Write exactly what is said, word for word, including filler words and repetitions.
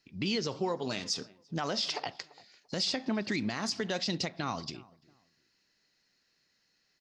B is a horrible answer. Now let's check. Let's check number three, mass production technology.